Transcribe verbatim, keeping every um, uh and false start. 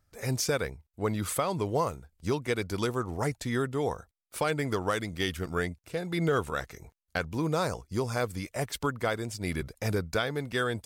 and setting. When you've found the one, you'll get it delivered right to your door. Finding the right engagement ring can be nerve-wracking. At Blue Nile, you'll have the expert guidance needed and a diamond guarantee